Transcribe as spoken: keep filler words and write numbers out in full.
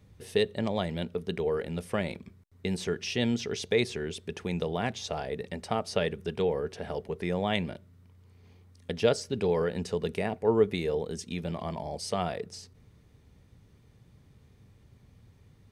Fit and alignment of the door in the frame. Insert shims or spacers between the latch side and top side of the door to help with the alignment. Adjust the door until the gap or reveal is even on all sides.